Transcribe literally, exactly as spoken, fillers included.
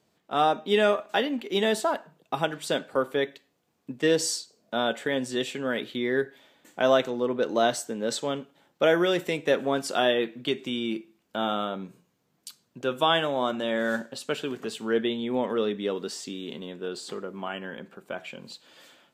Uh, you know, I didn't, you know, it's not one hundred percent perfect. This uh, transition right here, I like a little bit less than this one. But I really think that once I get the um, the vinyl on there, especially with this ribbing, you won't really be able to see any of those sort of minor imperfections.